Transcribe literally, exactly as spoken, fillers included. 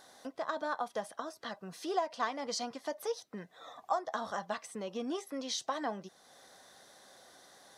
aber auf das Auspacken vieler kleiner Geschenke verzichten. Und auch Erwachsene genießen die Spannung, die